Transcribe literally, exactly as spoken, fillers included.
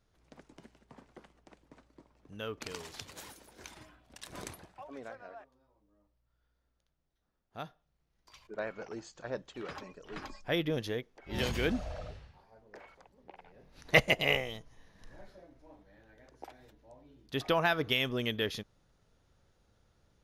No kills. I mean, I had. Huh? Did I have at least? I had two, I think, at least. How you doing, Jake? You doing good? Just don't have a gambling addiction.